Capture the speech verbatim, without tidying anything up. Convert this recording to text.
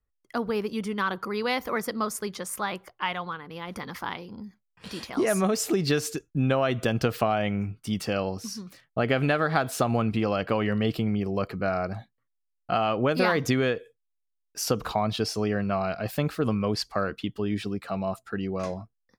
a way that you do not agree with, or is it mostly just like, I don't want any identifying details? Yeah, mostly just no identifying details. Mm-hmm. Like, I've never had someone be like, oh, you're making me look bad. Uh, whether yeah. I do it subconsciously or not, I think for the most part, people usually come off pretty well.